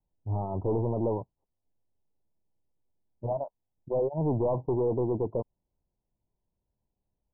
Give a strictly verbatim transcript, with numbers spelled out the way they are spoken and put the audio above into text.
हाँ थोड़ी सी मतलब यार, वही है ना कि जॉब सिक्योरिटी के चक्कर